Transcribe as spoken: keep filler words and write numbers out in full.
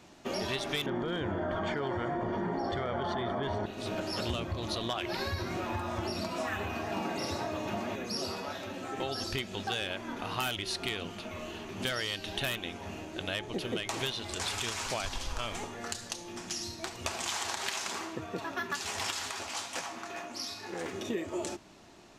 It has been a boon to children, to overseas visitors and locals alike. All the people there are highly skilled, very entertaining, and able to make visitors feel quite at home. Very cute.